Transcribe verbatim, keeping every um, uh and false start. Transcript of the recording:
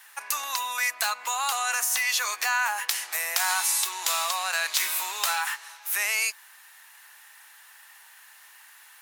Tu Ita, bora se jogar, é a sua hora de voar. Vem.